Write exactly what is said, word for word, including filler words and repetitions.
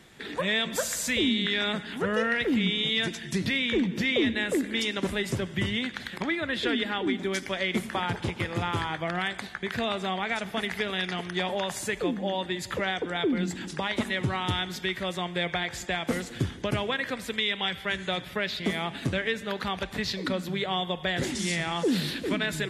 M C, uh, Ricky, D D, and that's me in the place to be. And we're gonna show you how we do it for eighty-five Kick It Live, all right? Because um, I got a funny feeling um, you're all sick of all these crap rappers biting their rhymes because um, they're backstabbers. But uh, when it comes to me and my friend Doug Fresh, yeah, there is no competition because we are the best, yeah. Finesse